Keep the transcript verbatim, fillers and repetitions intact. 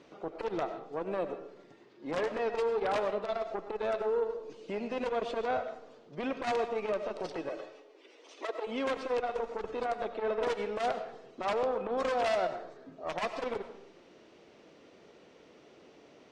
ಕೊಟ್ಟಿಲ್ಲ. ಒಂದನೇದು. ಎರಡನೇದು, ಯಾವ ಅನುದಾನ ಕೊಟ್ಟಿದೆ ಅದು ಹಿಂದಿನ ವರ್ಷದ ಬಿಲ್ ಪಾವತಿಗೆ ಅಂತ ಕೊಟ್ಟಿದ್ದಾರೆ. ಮತ್ತೆ ಈ ವರ್ಷ ಏನಾದರೂ ಕೊಡ್ತೀರಾ ಅಂತ ಕೇಳಿದ್ರೆ ಇಲ್ಲ, ನಾವು ನೂರ ಹಾಸ್ಟೆಲ್